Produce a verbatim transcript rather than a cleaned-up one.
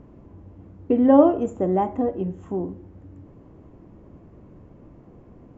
Below is the letter in full.